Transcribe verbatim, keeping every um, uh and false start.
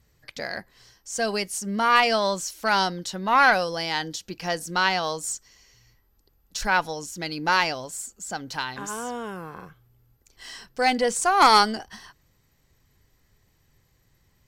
character. So it's Miles from Tomorrowland because Miles travels many miles sometimes. Ah. Brenda's song